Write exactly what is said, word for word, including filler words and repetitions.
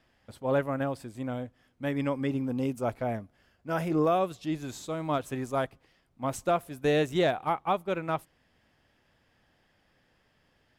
while everyone else is, you know, maybe not meeting the needs like I am. No, he loves Jesus so much that he's like, my stuff is theirs. Yeah, I, I've got enough.